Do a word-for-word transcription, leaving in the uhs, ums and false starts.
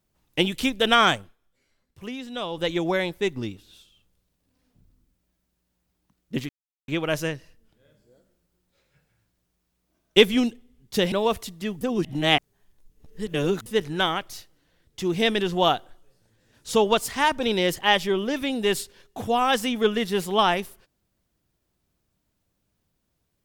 and you keep the nine, please know that you're wearing fig leaves. Did you hear what I said? If you to know if to do that, if not, to him it is what? So what's happening is, as you're living this quasi-religious life,